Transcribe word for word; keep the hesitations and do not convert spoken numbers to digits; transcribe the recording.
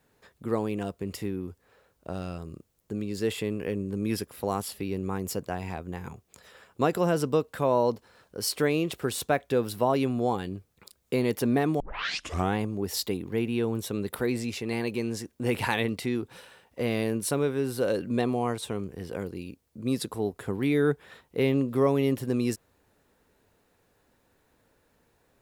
growing up into um, the musician and the music philosophy and mindset that I have now. Michael has a book called Strange Perspectives, Volume one, and it's a memoir time with state radio and some of the crazy shenanigans they got into, and some of his uh, memoirs from his early musical career and growing into the music.